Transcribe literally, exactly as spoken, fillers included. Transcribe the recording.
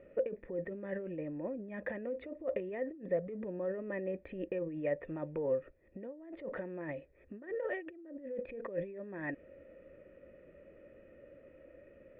e puodho mar olemo nyaka nochopo e yadh mzabibu moro mane ti e wi yath mabor. Nowacho kamae, mano e gima biro tieko riyo man.